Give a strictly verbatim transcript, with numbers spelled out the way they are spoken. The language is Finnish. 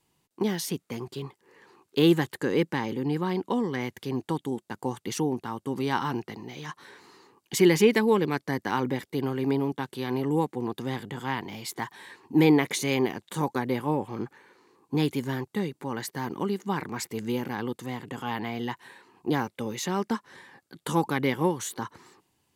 Ja sittenkin, eivätkö epäilyni vain olleetkin totuutta kohti suuntautuvia antenneja, sillä siitä huolimatta, että Albertin oli minun takiani luopunut Verderaneista mennäkseen Trocaderohon, neiti Vinteuil puolestaan oli varmasti vierailut Verderaneillä, ja toisaalta Trocaderosta